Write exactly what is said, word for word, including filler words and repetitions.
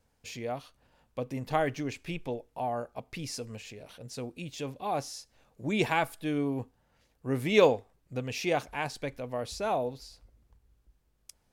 Mashiach, but the entire Jewish people are a piece of Mashiach. And so each of us, we have to reveal the Mashiach aspect of ourselves